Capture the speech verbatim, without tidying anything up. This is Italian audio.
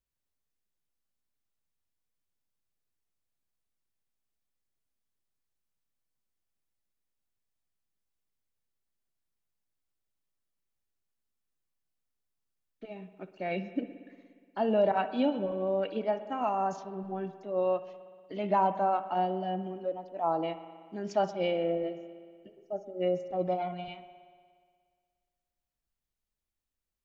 Sì, ok. Allora, io in realtà sono molto legata al mondo naturale. Non so se, non so se stai bene.